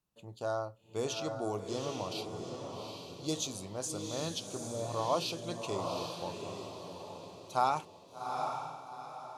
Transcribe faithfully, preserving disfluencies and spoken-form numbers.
میکرد بهش یه بورد گیم ماشین میداد، یه چیزی مثل منچ که مهره ها شکل کیک بود. طرح